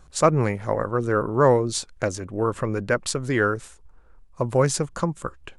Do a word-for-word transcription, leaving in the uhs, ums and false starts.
Suddenly, however, there arose, as it were from the depths of the earth, a voice of comfort.